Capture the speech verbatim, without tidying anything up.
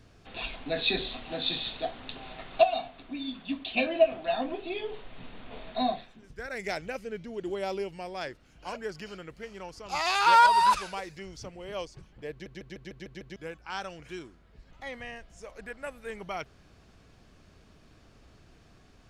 Let's just, let's just stop. Oh, we, you carry that around with you? Oh. That ain't got nothing to do with the way I live my life. I'm just giving an opinion on something ah! that other people might do somewhere else that do, do, do, do, do, do, do, that I don't do. Hey, man, so another thing about